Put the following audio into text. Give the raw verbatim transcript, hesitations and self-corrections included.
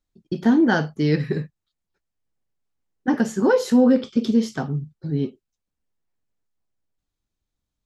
いたんだっていう、なんかすごい衝撃的でした、本当に。